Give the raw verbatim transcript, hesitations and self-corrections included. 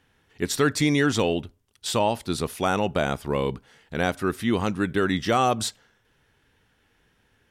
It's thirteen years old, soft as a flannel bathrobe, and after a few hundred dirty jobs,